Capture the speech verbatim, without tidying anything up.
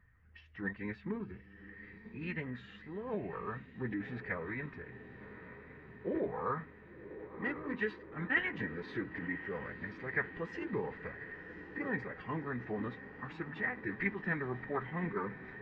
drinking a smoothie. Eating slower reduces calorie intake. Or maybe we just imagine the soup to be filling. It's like a placebo effect. Feelings like hunger and fullness are subjective. People tend to report hunger